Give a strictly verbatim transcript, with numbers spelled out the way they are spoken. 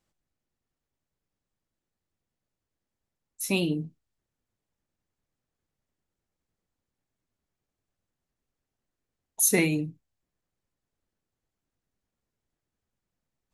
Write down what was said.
Sim. Sei.